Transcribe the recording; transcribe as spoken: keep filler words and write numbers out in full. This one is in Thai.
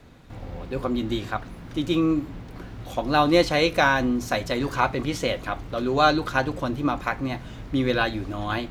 ด้วยความยินดีครับจริงๆของเราเนี่ยใช้การใส่ใจลูกค้าเป็นพิเศษครับเรารู้ว่าลูกค้าทุกคนที่มาพักเนี่ยมีเวลาอยู่น้อย